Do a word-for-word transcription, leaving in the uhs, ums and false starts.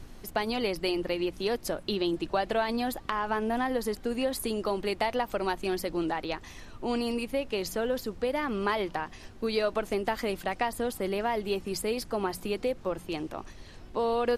Españoles de entre dieciocho y veinticuatro años abandonan los estudios sin completar la formación secundaria, un índice que solo supera Malta, cuyo porcentaje de fracasos se eleva al dieciséis coma siete por ciento. Por